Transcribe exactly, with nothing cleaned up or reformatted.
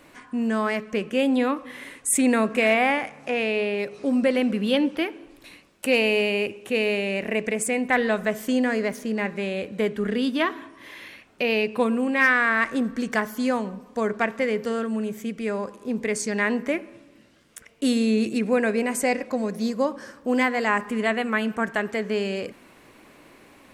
No es pequeño, sino que es eh, un Belén viviente que, que representan los vecinos y vecinas de, de Turrilla, eh, con una implicación por parte de todo el municipio impresionante. Y, y bueno, viene a ser, como digo, una de las actividades más importantes de